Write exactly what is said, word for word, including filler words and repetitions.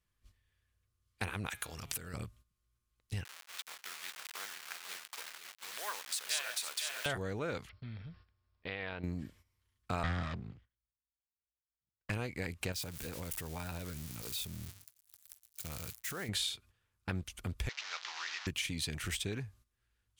And I'm not going up there to, you know. That's where I lived. Mm-hmm. And, um, and I, I guess I, after a while having uh, some uh, drinks, I'm I'm picking up a read that she's interested.